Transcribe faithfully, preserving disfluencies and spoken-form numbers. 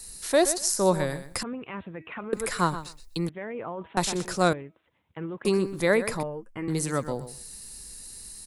first saw her coming out of a covered cart in very old-fashioned clothes and looking very cold and miserable.